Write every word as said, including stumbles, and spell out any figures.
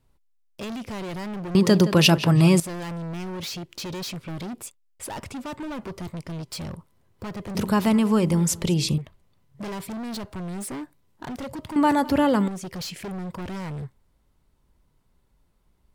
Eli, care era nebunită după japoneză, animeuri și cireși înfloriți, s-a activat mult mai puternic în liceu. Poate pentru că avea nevoie de un sprijin. De la filme în japoneză, am trecut cumva natural la muzică și filme în coreeană.